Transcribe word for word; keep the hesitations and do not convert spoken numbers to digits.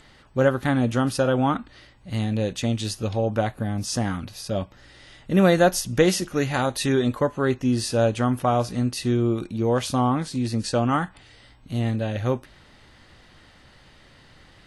whatever kind of drum set I want, and it changes the whole background sound. So anyway, that's basically how to incorporate these uh, drum files into your songs using Sonar, and I hope